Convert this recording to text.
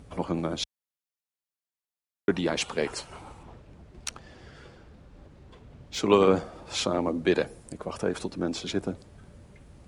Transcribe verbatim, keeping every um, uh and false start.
nog een uh, die hij spreekt. Zullen we samen bidden? Ik wacht even tot de mensen zitten.